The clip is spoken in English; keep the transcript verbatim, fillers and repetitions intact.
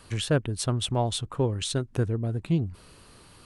intercepted some small succours sent thither by the king.